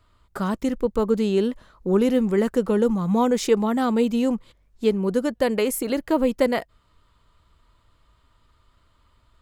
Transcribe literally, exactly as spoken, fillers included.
காத்திருப்பு பகுதியில் ஒளிரும் விளக்குகளும் அமானுஷ்யமான அமைதியும் என் முதுகுத்தண்டை சிலிர்க்க வைத்தன.